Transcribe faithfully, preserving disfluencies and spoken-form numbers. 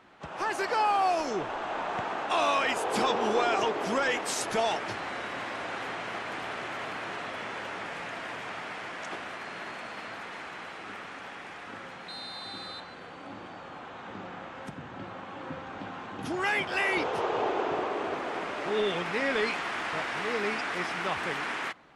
Has a goal! Oh, he's done well. Great stop. Great leap! Oh, nearly, but nearly is nothing.